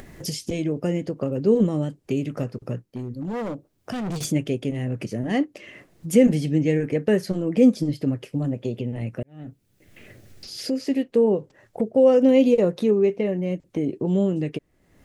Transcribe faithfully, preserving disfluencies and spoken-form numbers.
しているお金とかがどう回っているかとかっていうのも管理しなきゃいけないわけじゃない。全部自分でやるわけ。やっぱりその現地の人巻き込まなきゃいけないから。そうすると、ここのエリアは木を植えたよねって思うんだけど、